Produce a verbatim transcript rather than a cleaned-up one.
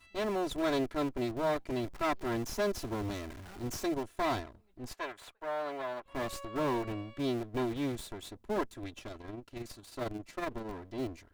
Animals went in company walk in a proper and sensible manner, in single file, instead of sprawling all across the road and being of no use or support to each other in case of sudden trouble or danger.